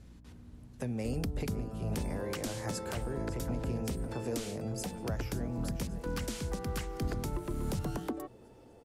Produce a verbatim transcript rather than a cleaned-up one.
The main picnicking area has covered picnicking pavilions, restrooms,